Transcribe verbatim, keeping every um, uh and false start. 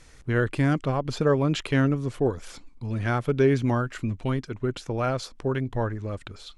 We are camped opposite our lunch cairn of the fourth, only half a day's march from the point at which the last supporting party left us.